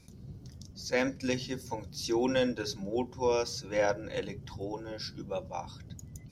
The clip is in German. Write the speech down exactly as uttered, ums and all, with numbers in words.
Sämtliche Funktionen des Motors werden elektronisch überwacht.